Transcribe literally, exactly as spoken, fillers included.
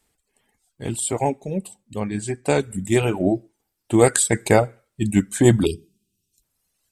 Elle se rencontre dans les États du Guerrero, d'Oaxaca et de Puebla.